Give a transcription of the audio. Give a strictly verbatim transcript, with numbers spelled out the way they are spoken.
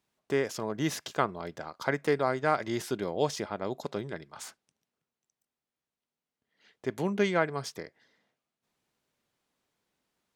で、そのリース期間の間、借りている間、リース料を支払うことになります。で、分類がありまして、